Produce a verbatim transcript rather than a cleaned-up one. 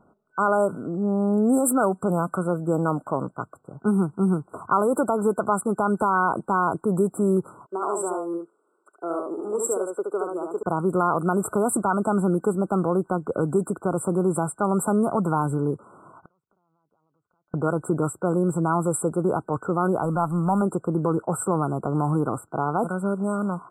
ale nie sme úplne akože v dennom kontakte. Uh-huh, uh-huh. Ale je to tak, že to vlastne tam tá, tá, tí deti naozaj uh, musia rešpektovať nejaké pravidlá od malička. Ja si pamätám, že my keď sme tam boli, tak deti, ktoré sedeli za stolom, sa neodvážili do reči dospelým, že naozaj sedeli a počúvali a iba v momente, kedy boli oslovené, tak mohli rozprávať. Rozhodne áno.